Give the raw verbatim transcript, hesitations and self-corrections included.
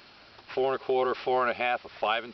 four and a quarter, four and a half, a five and